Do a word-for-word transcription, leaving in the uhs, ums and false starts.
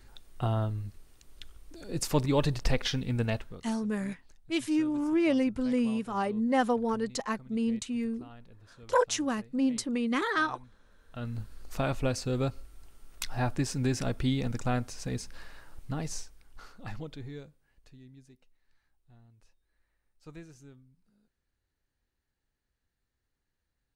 Um, it's for the auto detection in the network. Elmer, if you really believe I never wanted to act mean to you, don't you act mean to me now. And Firefly server, I have this and this I P, and the client says, nice, I want to hear to your music. And so this is the